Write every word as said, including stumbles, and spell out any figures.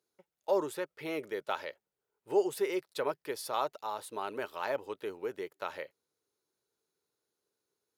اور اسے پھینک دیتا ہے۔ وہ اسے ایک چمک کے ساتھ آسمان میں غائب ہوتے ہوئے دیکھتا ہے۔